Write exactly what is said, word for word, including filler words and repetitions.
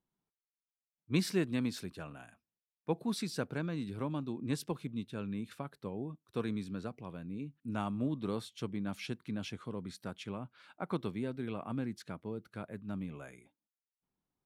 Myslieť nemysliteľné. Pokúsiť sa premeniť hromadu nespochybniteľných faktov, ktorými sme zaplavení, na múdrosť, čo by na všetky naše choroby stačila, ako to vyjadrila americká poetka Edna Milley.